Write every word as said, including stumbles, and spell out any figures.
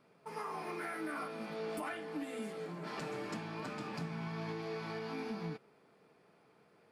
Come on and uh, bite me.